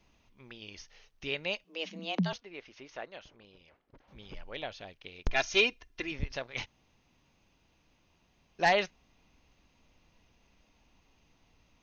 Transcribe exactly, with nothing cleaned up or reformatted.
mis... Tiene mis nietos de dieciséis años, mi, mi abuela, o sea que casi... Tri... O sea, la es...